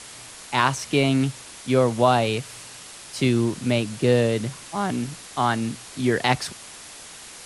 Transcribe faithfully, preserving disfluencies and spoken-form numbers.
asking your wife to make good on on your ex